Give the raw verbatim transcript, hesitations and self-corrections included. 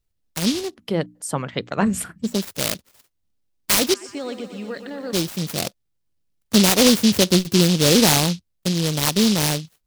I'm gonna get so much hate for that. This is good. I just feel like if you were in a relationship and that relationship is doing really well and you were madly in love